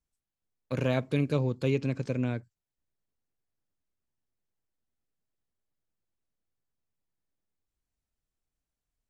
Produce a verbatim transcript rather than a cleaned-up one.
और रैप तो इनका होता ही है इतना खतरनाक।